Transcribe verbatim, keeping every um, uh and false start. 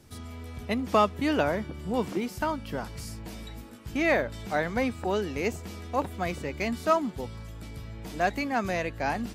and popular movie soundtracks. Here are my full list of my second songbook: Latin American